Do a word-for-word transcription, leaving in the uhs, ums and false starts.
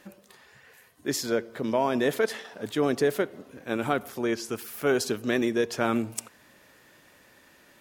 This is a combined effort, a joint effort, and hopefully it's the first of many that um,